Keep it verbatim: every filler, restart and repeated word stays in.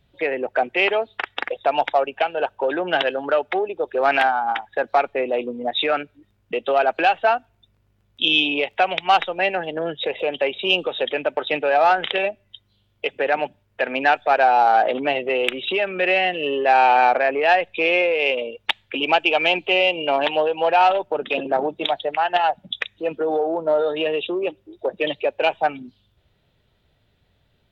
de los canteros. Estamos fabricando las columnas de alumbrado público que van a ser parte de la iluminación de toda la plaza, y estamos más o menos en un sesenta y cinco a setenta por ciento de avance. Esperamos terminar para el mes de diciembre. La realidad es que climáticamente nos hemos demorado porque en las últimas semanas siempre hubo uno o dos días de lluvia, cuestiones que atrasan